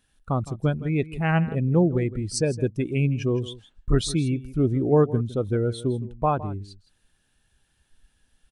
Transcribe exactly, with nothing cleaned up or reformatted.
Consequently, it can in no way be said that the angels perceive through the organs of their assumed bodies.